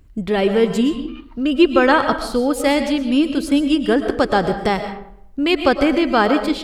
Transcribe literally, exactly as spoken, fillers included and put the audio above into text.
Driver जी, मिगी बड़ा अफसोस ऐ जे में तुसें गी गलत पता दित्ता ऐ। में पते दे बारे च